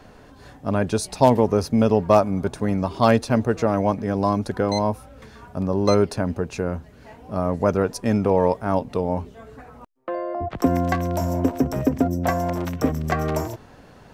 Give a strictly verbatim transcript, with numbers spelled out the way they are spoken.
And I just toggle this middle button between the high temperature, I want the alarm to go off, and the low temperature, uh, whether it's indoor or outdoor.